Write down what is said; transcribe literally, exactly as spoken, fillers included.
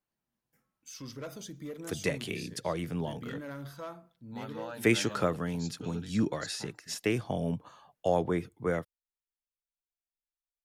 for decades or even longer. Facial coverings when you are sick. Stay home or wear